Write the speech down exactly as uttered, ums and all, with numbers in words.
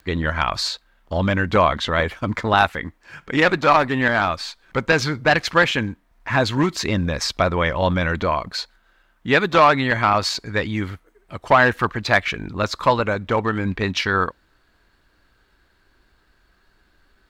in your house. All men are dogs, right? I'm laughing, but you have a dog in your house. But that's, that expression has roots in this, by the way, all men are dogs. You have a dog in your house that you've acquired for protection. Let's call it a Doberman Pinscher.